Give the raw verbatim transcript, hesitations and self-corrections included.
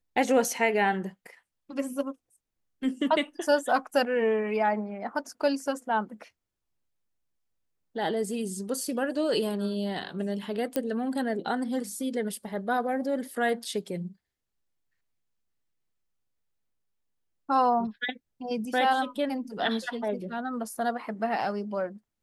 اجوز حاجة عندك. بالظبط. حط صوص اكتر، يعني حط كل صوص اللي عندك. لا لذيذ. بصي برضو يعني من الحاجات اللي ممكن الانهيلثي اللي مش بحبها برضو الفرايد تشيكن. اه، هي دي فرايد فعلا تشيكن ممكن تبقى مش احلى هيلثي حاجة. فعلا، بس انا بحبها قوي برضه.